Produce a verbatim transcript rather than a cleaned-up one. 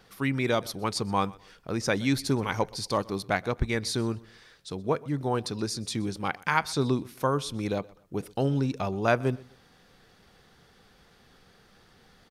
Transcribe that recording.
free meetups once a month. At least I used to, and I hope to start those back up again soon. So what you're going to listen to is my absolute first meetup with only eleven